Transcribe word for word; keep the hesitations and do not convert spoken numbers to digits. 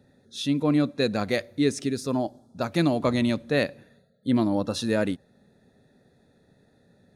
信仰によってだけ、イエス・キリストのだけのおかげによって今の私であり、